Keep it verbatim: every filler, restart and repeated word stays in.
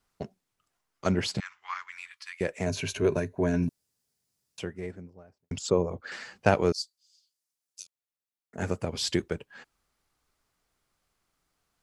understand why we needed to get answers to it, like when Sir gave him the last name Solo. That was, I thought that was stupid.